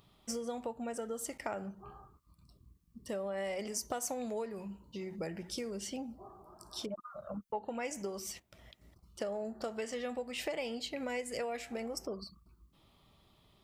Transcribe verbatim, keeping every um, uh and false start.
Eles usam um pouco mais adocicado. Então, é, eles passam um molho de barbecue, assim, que é um pouco mais doce. Então, talvez seja um pouco diferente, mas eu acho bem gostoso.